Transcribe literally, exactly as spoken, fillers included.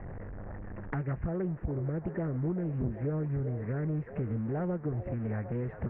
Agafar la informàtica amb una il·lusió i unes ganes que semblava com si li hagués